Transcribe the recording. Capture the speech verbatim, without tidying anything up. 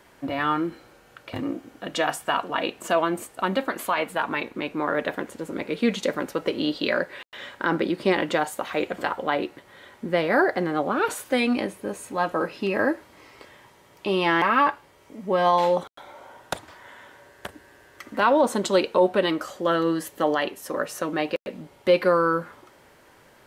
down can adjust that light. So on, on different slides that might make more of a difference. It doesn't make a huge difference with the E here, um, but you can't adjust the height of that light there. And then the last thing is this lever here, and that will that will essentially open and close the light source, so make it bigger